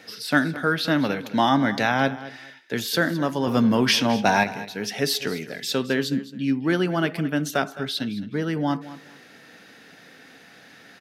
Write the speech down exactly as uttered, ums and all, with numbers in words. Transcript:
a certain person, whether it's mom or dad, there's a certain level of emotional baggage. There's history there. So there's, you really want to convince that person. You really want